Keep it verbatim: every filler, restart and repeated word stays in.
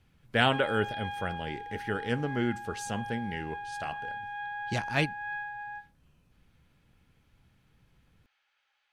Down to earth and friendly. If you're in the mood for something new, stop in. Yeah, I...